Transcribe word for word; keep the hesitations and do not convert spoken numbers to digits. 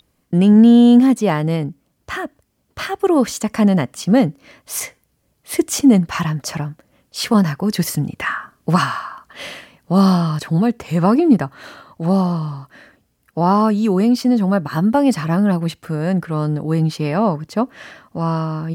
닝닝하지 않은 팝, 팝으로 시작하는 아침은 스, 스치는 바람처럼 시원하고 좋습니다. 와, 와, 정말 대박입니다. 와, 와, 이 오행시는 정말 만방의 자랑을 하고 싶은 그런 오행시예요. 그렇죠? 와,